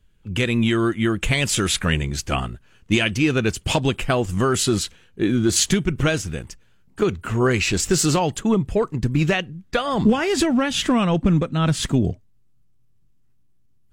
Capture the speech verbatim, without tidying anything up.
getting your, your cancer screenings done. The idea that it's public health versus the stupid president. Good gracious, this is all too important to be that dumb. Why is a restaurant open but not a school?